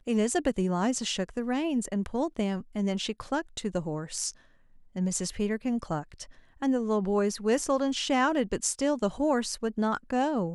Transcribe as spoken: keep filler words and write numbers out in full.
Elizabeth Eliza shook the reins and pulled them, and then she clucked to the horse. And Missus Peterkin clucked, and the little boys whistled and shouted, but still the horse would not go.